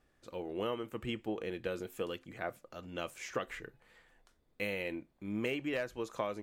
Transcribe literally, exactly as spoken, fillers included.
It's overwhelming for people, and it doesn't feel like you have enough structure. And maybe that's what's causing